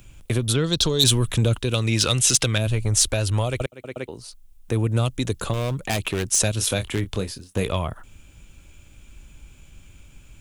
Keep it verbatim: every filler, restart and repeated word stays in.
If observatories were conducted on these unsystematic and spasmodic cycles, they would not be the calm, accurate, satisfactory places they are.